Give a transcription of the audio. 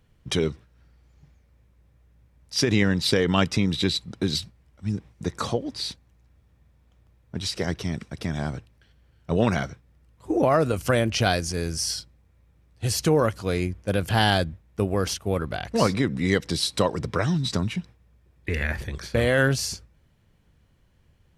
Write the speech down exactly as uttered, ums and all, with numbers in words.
to sit here and say my team's just is. I mean, the Colts. I just I can't I can't have it. I won't have it. Who are the franchises historically that have had the worst quarterbacks? Well, you you have to start with the Browns, don't you? Yeah, I think so. Bears.